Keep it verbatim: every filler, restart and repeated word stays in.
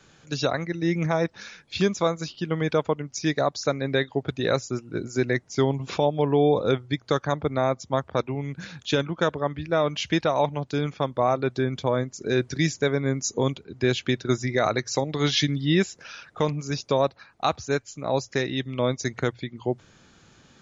Angelegenheit. vierundzwanzig Kilometer vor dem Ziel gab es dann in der Gruppe die erste Selektion. Formolo, äh, Victor Campenaerts, Marc Padun, Gianluca Brambilla und später auch noch Dylan van Baarle, Dylan Teuns, äh, Dries Devenins und der spätere Sieger Alexandre Giniers konnten sich dort absetzen aus der eben neunzehnköpfigen Gruppe.